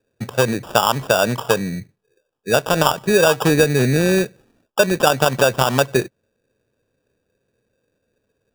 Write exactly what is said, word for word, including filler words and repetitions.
ผลิตสามแสนคนและขณะที่เราคุยกันอยู่นี้ก็มีการทำประชามติ